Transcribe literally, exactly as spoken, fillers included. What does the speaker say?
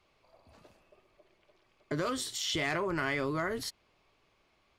Are those Shadow and I O guards?